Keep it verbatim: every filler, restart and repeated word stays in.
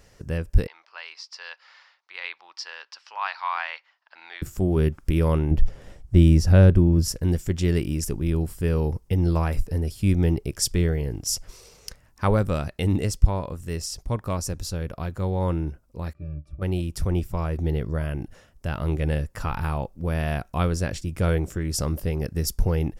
that they've put in place to be able to, to fly high and move forward beyond these hurdles and the fragilities that we all feel in life and the human experience. However, in this part of this podcast episode, I go on like a twenty, twenty-five minute rant that I'm going to cut out, where I was actually going through something at this point